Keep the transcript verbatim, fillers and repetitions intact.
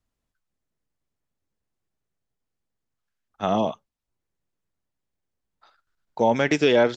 हाँ, कॉमेडी तो यार